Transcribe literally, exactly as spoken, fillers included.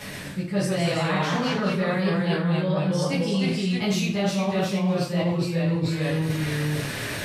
because they actually are very memorable and sticky, and she does all the things that you